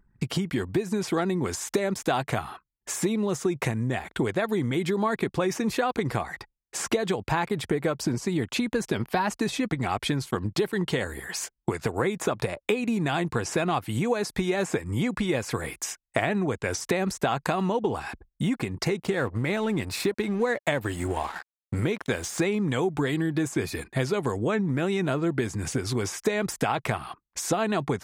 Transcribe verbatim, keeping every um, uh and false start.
to keep your business running with Stamps dot com. Seamlessly connect with every major marketplace and shopping cart. Schedule package pickups and see your cheapest and fastest shipping options from different carriers, with rates up to eighty-nine percent off U S P S and U P S rates. And with the Stamps dot com mobile app, you can take care of mailing and shipping wherever you are. Make the same no-brainer decision as over one million other businesses with Stamps dot com. Sign up with